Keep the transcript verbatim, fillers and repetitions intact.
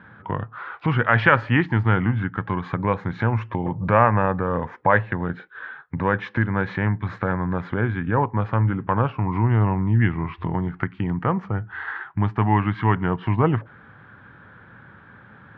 такое. Слушай, а сейчас есть, не знаю, люди, которые согласны с тем, что да, надо впахивать двадцать четыре на семь постоянно на связи. Я вот на самом деле по нашим джуниорам не вижу, что у них такие интенции. Мы с тобой уже сегодня обсуждали